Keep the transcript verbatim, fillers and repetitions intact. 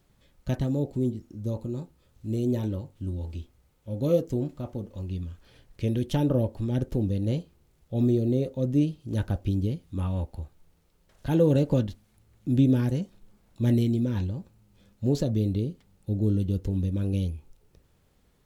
kata ma ok winj dhokno ne nyalo luwogi. Ogoyo thum kapod ongima, kendo chandruok mar thumbe ne omiyo ne odhi nyaka pinje maoko. Kaluwore kod mbi mare mane ni malo, Musa bende ogolo jothumbe mang'eny.